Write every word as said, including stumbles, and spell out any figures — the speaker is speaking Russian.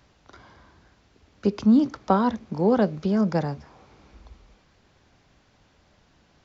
пикник парк город белгород